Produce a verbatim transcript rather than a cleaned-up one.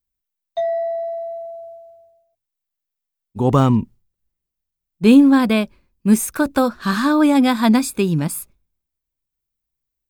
ごばん、電話で息子と母親が話しています。